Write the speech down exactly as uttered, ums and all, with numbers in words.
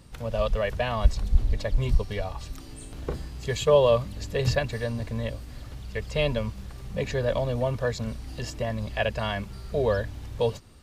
Without the right balance, your technique will be off. If you're solo, stay centered in the canoe. If you're tandem, make sure that only one person is standing at a time, or both